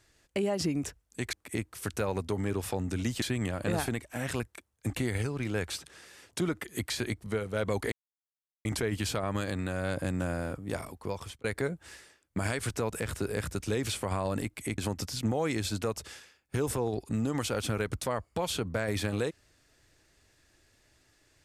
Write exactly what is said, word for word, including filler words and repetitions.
En jij zingt? Ik, ik vertel het door middel van de liedjes zingen, ja. En ja. dat vind ik eigenlijk een keer heel relaxed. Tuurlijk, ik, ik, wij hebben ook één, tweetjes samen en, uh, en uh, ja, ook wel gesprekken. Maar hij vertelt echt, echt het levensverhaal. En ik, ik, want het is mooi is, is dat heel veel nummers uit zijn repertoire passen bij zijn leven.